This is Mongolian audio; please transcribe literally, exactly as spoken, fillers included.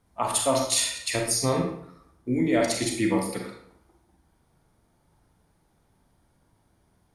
авч гарч чадсан нь үүний ач гэж би боддог.